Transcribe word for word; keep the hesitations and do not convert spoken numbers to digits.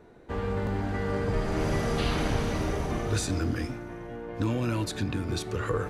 Listen to me. No one else can do this but her.